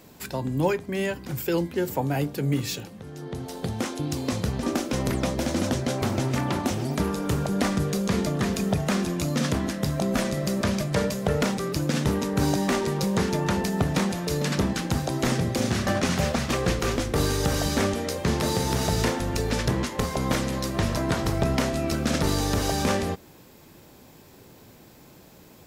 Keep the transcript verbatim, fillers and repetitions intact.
Hoef dan nooit meer een filmpje van mij te missen.